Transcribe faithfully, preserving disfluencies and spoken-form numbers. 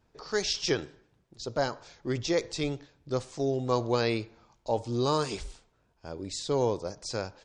Christian. It's about rejecting the former way of life. Uh, we saw that uh,